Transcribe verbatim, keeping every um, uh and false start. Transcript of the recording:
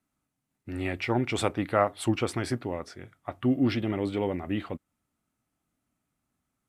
niečom, čo sa týka súčasnej situácie. A tu už ideme rozdeľovať na východ